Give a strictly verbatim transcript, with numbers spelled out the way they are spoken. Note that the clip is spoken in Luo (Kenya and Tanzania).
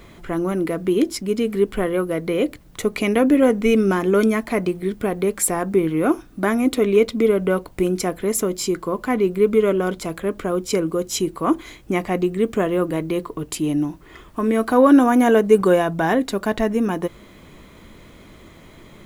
prang'wen gabich gi digri prariyo gadek, to kendo biro dhi malo nyaka digri pradek saa abiriyo, bang'e to liet biro dok piny chakre saa ochiko ka digri biro lor chakre prauchiel gochiko nyaka digri prariyo gadek otieno. Omiyo kawuono wanyalo dhi goyo abal to kata dhi madho